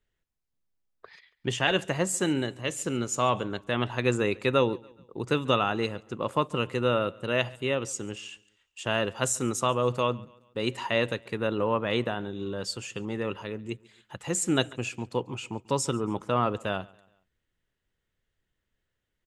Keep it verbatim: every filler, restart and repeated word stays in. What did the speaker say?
مش عارف، تحس ان تحس ان صعب انك تعمل حاجة زي كده و... وتفضل عليها، بتبقى فترة كده تريح فيها، بس مش مش عارف، حاسس ان صعب اوي تقعد بقية حياتك كده اللي هو بعيد عن السوشيال ميديا والحاجات دي. هتحس انك مش مط... مش متصل بالمجتمع بتاعك.